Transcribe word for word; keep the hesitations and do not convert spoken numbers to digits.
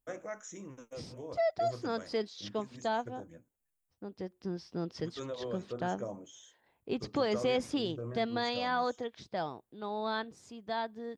É claro que sim, na boa. Então, eu vou se não te também. sentes Entendo isso desconfortável, perfeitamente. se não te, se não te Eu sentes estou na boa, estou nas desconfortável. calmas. E Estou depois é totalmente, assim, absolutamente nas também há calmas. outra questão. Não há necessidade